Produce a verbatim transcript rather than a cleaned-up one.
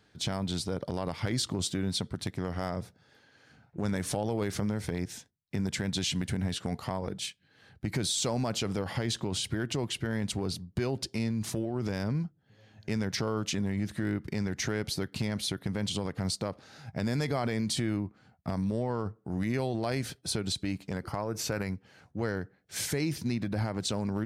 The challenges that a lot of high school students in particular have when they fall away from their faith in the transition between high school and college, because so much of their high school spiritual experience was built in for them in their church, in their youth group, in their trips, their camps, their conventions, all that kind of stuff. And then they got into a more real life, so to speak, in a college setting where faith needed to have its own